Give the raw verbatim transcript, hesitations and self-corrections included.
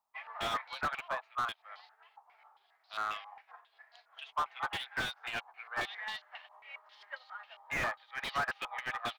Um, we're not going to play tonight, but um, just wanted to get you guys the reaction. Yeah, because when you write a song, you really have